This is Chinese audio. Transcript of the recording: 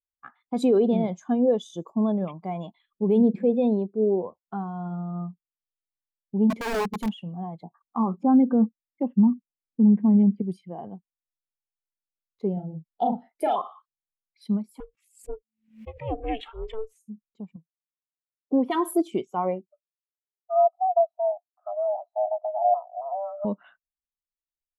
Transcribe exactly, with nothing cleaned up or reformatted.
它是有一点点穿越时空的那种概念。嗯、我给你推荐一部，呃，我给你推荐一部叫什么来着？哦，叫那个叫什么？我怎么突然间记不起来了？这样的哦，叫什么相思？哎呀，不是长相思，叫什么？古相思曲 ，sorry。哦，